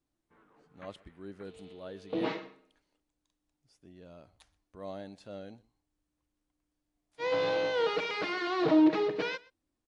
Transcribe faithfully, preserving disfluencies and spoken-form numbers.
Nice big reverbs and delays again. It's the uh, Brian tone.